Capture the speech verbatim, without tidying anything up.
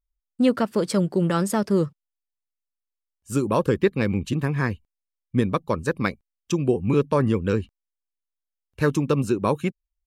Nhiều cặp vợ chồng cùng đón giao thừa. Dự báo thời tiết ngày chín tháng hai. Miền Bắc còn rét mạnh, Trung Bộ mưa to nhiều nơi. Theo Trung tâm Dự báo Khí